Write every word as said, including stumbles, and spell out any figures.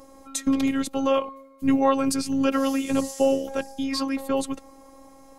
Two meters below, New Orleans is literally in a bowl that easily fills with